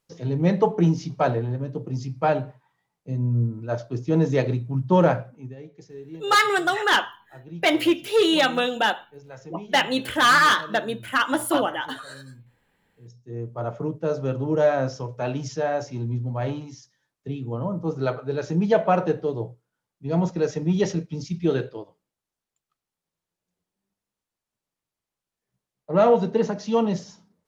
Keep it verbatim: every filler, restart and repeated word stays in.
elemento principal, el elemento principal en las cuestiones de agricultura y de ahí que se deriva มันมันต้องแบบเป็นพิธีอ่ะมึงแบบแบบมีพระแบบมีพระมาสวดอ่ะ este para frutas, verduras, hortalizas y el mismo maíz, trigo, ¿no? Entonces de la, de la semilla parte todo. Digamos que la semilla es el principio de todo. Hablábamos de tres acciones